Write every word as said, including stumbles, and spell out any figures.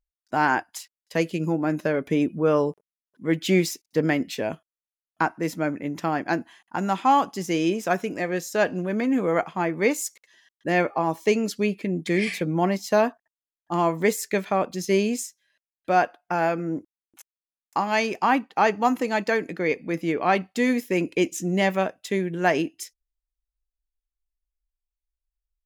that taking hormone therapy will reduce dementia at this moment in time. And and the heart disease, I think there are certain women who are at high risk. There are things we can do to monitor our risk of heart disease. But um, I, I, I, one thing I don't agree with you. I do think it's never too late